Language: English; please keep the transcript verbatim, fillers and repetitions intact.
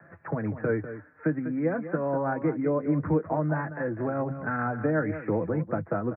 twenty-two for the year. So I'll uh, get your input on that as well uh, very shortly. But uh, look